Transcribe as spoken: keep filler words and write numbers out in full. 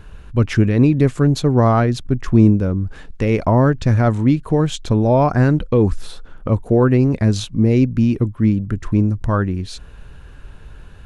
But should any difference arise between them, they are to have recourse to law and oaths, according as may be agreed between the parties.